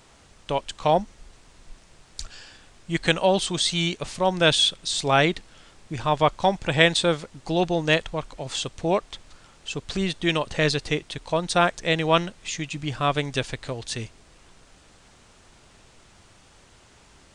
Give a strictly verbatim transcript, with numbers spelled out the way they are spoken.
dot com. You can also see from this slide we have a comprehensive global network of support, so please do not hesitate to contact anyone should you be having difficulty.